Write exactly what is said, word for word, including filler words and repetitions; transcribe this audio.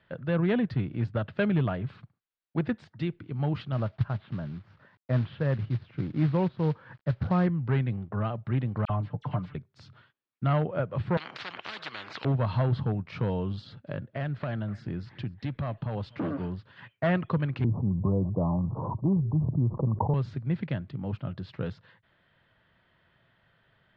The reality is that family life, with its deep emotional attachments and shared history, is also a prime breeding, gra breeding ground for conflicts. Now, uh, from, from arguments over household chores and, and finances to deeper power struggles and communication breakdowns, these disputes can cause significant emotional distress